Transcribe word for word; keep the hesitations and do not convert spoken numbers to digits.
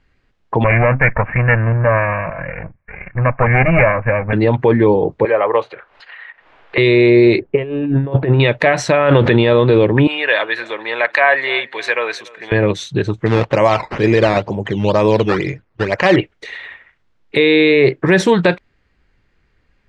como ayudante de cocina en una, en una pollería, o sea, vendían pollo, pollo a la bróster. Eh, él no tenía casa, no tenía dónde dormir, a veces dormía en la calle y pues era de sus primeros, de sus primeros trabajos. Él era como que morador de, de la calle. Eh, resulta